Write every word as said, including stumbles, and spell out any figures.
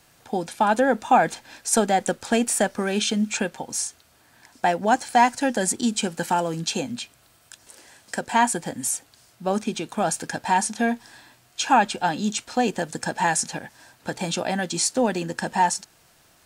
pulled farther apart so that the plate separation triples. By what factor does each of the following change? Capacitance, voltage across the capacitor, charge on each plate of the capacitor, potential energy stored in the capacitor.